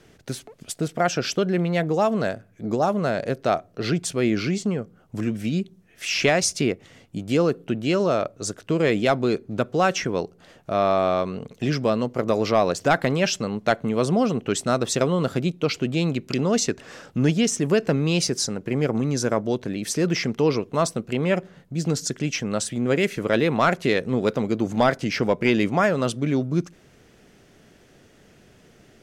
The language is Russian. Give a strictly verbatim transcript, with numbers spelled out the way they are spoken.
Ты, ты спрашиваешь, что для меня главное? Главное – это жить своей жизнью в любви, в счастье и делать то дело, за которое я бы доплачивал, э, лишь бы оно продолжалось. Да, конечно, ну так невозможно, то есть надо все равно находить то, что деньги приносит, но если в этом месяце, например, мы не заработали, и в следующем тоже, вот у нас, например, бизнес цикличен, у нас в январе, феврале, марте, ну в этом году в марте, еще в апреле и в мае у нас были убытки.